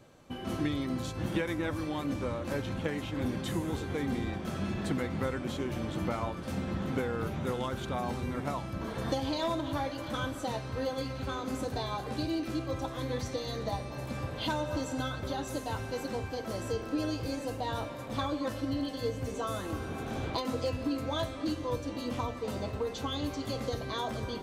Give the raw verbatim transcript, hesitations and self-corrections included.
means getting everyone the education and the tools that they need to make better decisions about their, their lifestyle and their health. The Hale and Hardy concept really comes about getting people to understand that health is not just about physical fitness. It really is about how your community is designed. And if we want people to be healthy, and if we're trying to get them out and be